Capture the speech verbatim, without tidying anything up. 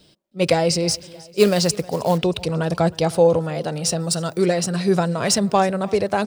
mikä ei siis ilmeisesti, kun on tutkinut näitä kaikkia foorumeita, niin semmoisena yleisenä hyvän naisen painona pidetään